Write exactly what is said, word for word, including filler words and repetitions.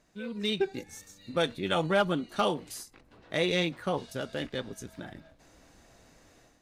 uniqueness. But, you know, Reverend Coates, A A Coates, I think that was his name.